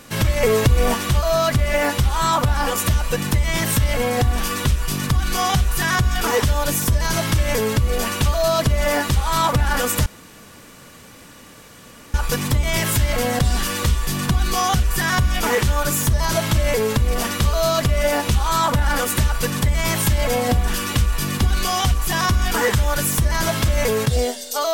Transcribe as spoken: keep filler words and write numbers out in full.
Oh yeah, alright, don't stop the dancing. One more time, we're gonna celebrate. Oh yeah, alright, don't stop the dancing. One more time, we're gonna celebrate. Oh yeah, alright, don't stop the dancing. One more time, we're gonna celebrate. Oh